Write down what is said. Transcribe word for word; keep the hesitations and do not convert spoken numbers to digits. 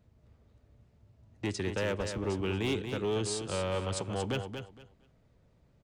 Dia cerita ya pas baru beli terus uh, masuk mobil